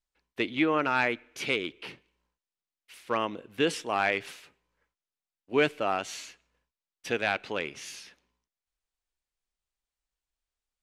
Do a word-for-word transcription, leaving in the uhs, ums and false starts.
that you and I take from this life with us to that place.